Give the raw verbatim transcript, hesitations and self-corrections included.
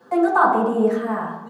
เต้นก็ตอบดีๆค่ะ